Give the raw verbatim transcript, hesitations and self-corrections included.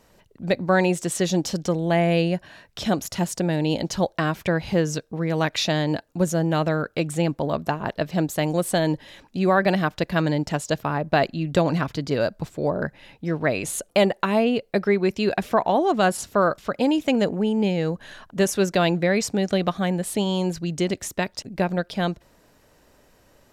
McBurney's decision to delay Kemp's testimony until after his reelection was another example of that, of him saying, listen, you are going to have to come in and testify, but you don't have to do it before your race. And I agree with you. For all of us, for, for anything that we knew, this was going very smoothly behind the scenes. We did expect Governor Kemp